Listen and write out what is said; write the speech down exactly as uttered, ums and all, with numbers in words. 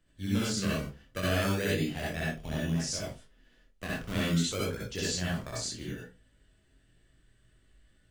You must know that I already had that plan myself. That plan you spoke of just now, prosecutor.